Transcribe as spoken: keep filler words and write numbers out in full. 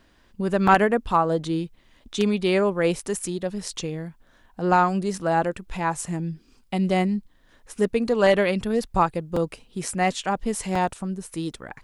With a muttered apology, Jimmie Dale raised the seat of his chair, allowing this letter to pass him, and then, slipping the letter into his pocketbook, he snatched up his hat from the seat rack.